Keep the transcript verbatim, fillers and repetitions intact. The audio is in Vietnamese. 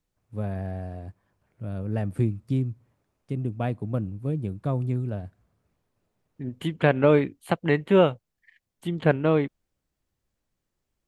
và làm phiền chim trên đường bay của mình với những câu như là: Chim thần ơi, sắp đến chưa? Chim thần ơi,